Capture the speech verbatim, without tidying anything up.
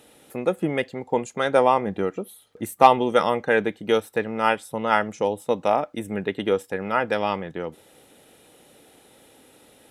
Film ekimi konuşmaya devam ediyoruz. İstanbul ve Ankara'daki gösterimler sona ermiş olsa da İzmir'deki gösterimler devam ediyor.